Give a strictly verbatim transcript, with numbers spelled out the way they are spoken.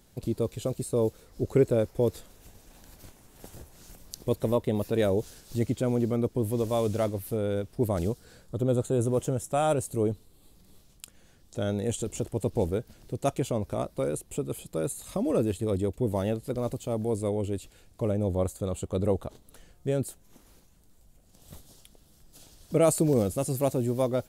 to kieszonki są ukryte pod, pod kawałkiem materiału, dzięki czemu nie będą powodowały drag w pływaniu. Natomiast jak sobie zobaczymy stary strój, ten jeszcze przedpotopowy, to ta kieszonka to jest, przede wszystkim, to jest hamulec, jeśli chodzi o pływanie. Do tego na to trzeba było założyć kolejną warstwę, na przykład rowka. Więc reasumując, na co zwracać uwagę?